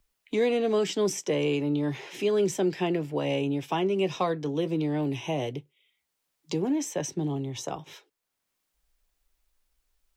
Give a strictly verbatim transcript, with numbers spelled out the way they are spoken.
you're in an emotional state and you're feeling some kind of way and you're finding it hard to live in your own head, do an assessment on yourself.